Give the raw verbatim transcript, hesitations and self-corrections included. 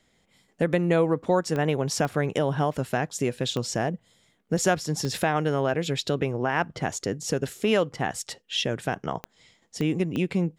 There have been no reports of anyone suffering ill health effects, the officials said. The substances found in the letters are still being lab tested, so the field test showed fentanyl. So you can you can